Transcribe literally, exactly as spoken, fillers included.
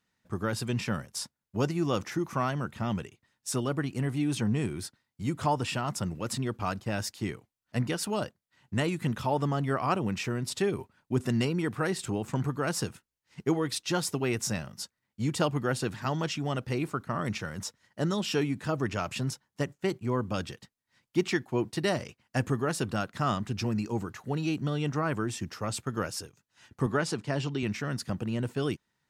Progressive Insurance. Whether you love true crime or comedy, celebrity interviews or news, you call the shots on what's in your podcast queue. And guess what? Now you can call them on your auto insurance too with the Name Your Price tool from Progressive. It works just the way it sounds. You tell Progressive how much you want to pay for car insurance, and they'll show you coverage options that fit your budget. Get your quote today at Progressive dot com to join the over twenty-eight million drivers who trust Progressive. Progressive Casualty Insurance Company and Affiliates.